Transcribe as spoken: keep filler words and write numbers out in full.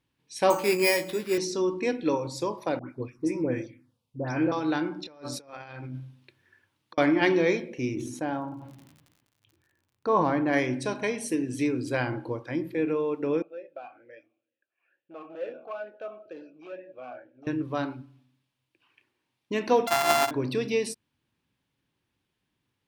Sau khi nghe Chúa Giêsu tiết lộ số phận của chính mình, đã lo lắng cho Gioan. Còn anh ấy thì sao? Câu hỏi này cho thấy sự dịu dàng của Thánh Phêrô đối với bạn mình, một mối quan tâm tự nhiên và nhân văn. Nhưng câu trả lời của Chúa Giêsu